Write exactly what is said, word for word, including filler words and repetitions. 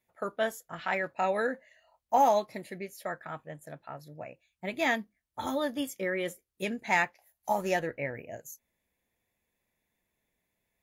purpose, a higher power, all contributes to our confidence in a positive way. And again, all of these areas impact all the other areas.